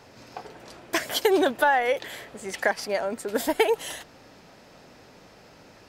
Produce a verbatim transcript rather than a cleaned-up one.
Back in the boat, as he's crashing it onto the thing.